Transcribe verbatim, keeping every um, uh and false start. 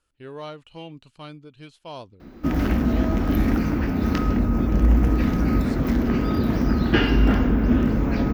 He arrived home to find that his father...